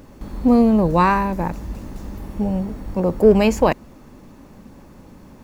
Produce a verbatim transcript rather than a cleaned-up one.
มึงหรือว่าแบบมึงหรือกูไม่สวย